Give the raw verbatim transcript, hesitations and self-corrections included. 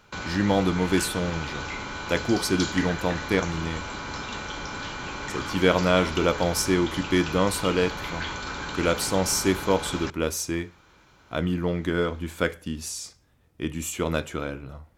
Jument de mauvais songes, ta course est depuis longtemps terminée. Cet hivernage de la pensée occupé d'un seul être, que l'absence s'efforce de placer, à mi-longueur du factice et du surnaturel.